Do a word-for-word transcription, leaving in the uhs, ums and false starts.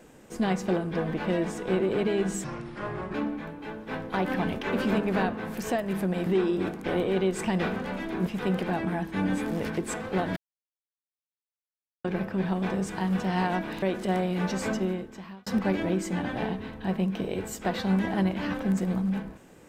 It's nice for London because it, it is iconic. If you think about, certainly for me, the it is kind of, if you think about marathons, it's London. Record holders, and to have a great day and just to, to have some great racing out there, I think it's special and it happens in London.